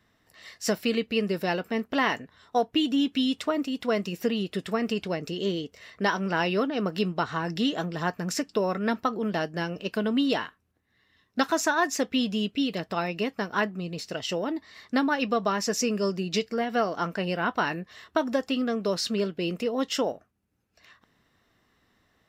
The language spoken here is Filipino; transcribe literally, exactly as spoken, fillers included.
Sa Philippine Development Plan o P D P twenty twenty-three to twenty twenty-eight na ang layon ay maging bahagi ang lahat ng sektor ng pag-unlad ng ekonomiya. Nakasaad sa P D P na target ng administrasyon na maibaba sa single-digit level ang kahirapan pagdating ng twenty twenty-eight.